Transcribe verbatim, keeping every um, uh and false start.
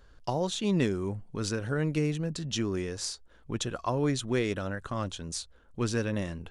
All she knew was that her engagement to Julius, which had always weighed on her conscience, was at an end.